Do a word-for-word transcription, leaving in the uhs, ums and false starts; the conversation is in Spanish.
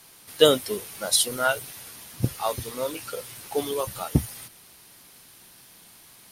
tanto nacional, autonómica como local.